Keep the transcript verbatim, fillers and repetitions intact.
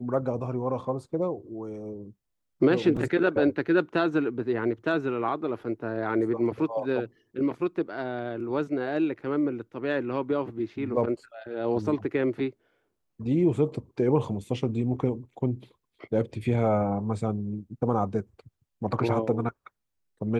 ومرجع ظهري ورا خالص كده و... ماشي. انت ونازل كده ب... انت كده بتعزل بت... يعني بتعزل العضله، فانت يعني بالظبط. المفروض اه المفروض تبقى الوزن اقل كمان من الطبيعي اللي هو بيقف بيشيله، فانت بالظبط وصلت بالظبط. كام فيه؟ دي وصلت تقريبا خمستاشر، دي ممكن كنت لعبت فيها مثلا ثمان عدات، ما اعتقدش حتى ان واو. انا كملت